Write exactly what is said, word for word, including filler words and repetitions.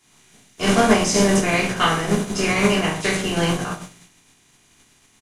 Inflammation is very common during and after healing of